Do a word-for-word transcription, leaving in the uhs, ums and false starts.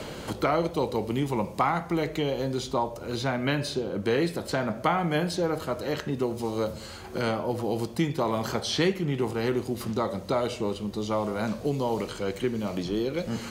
Getuigd dat op in ieder geval een paar plekken in de stad zijn mensen bezig. Dat zijn een paar mensen, dat gaat echt niet over, uh, over, over tientallen. En het gaat zeker niet over de hele groep van dak- en thuislozen, want dan zouden we hen onnodig uh, criminaliseren.